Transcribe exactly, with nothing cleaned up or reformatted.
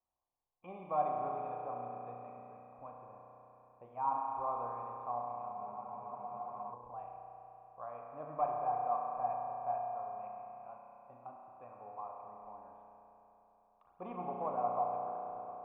Anybody's really going to tell me that they think it's a coincidence that Giannis' brother and his homie were playing, right? And everybody backed off the Pat as Pat started making an unsustainable amount of three-pointers. But even before that, I thought the criticism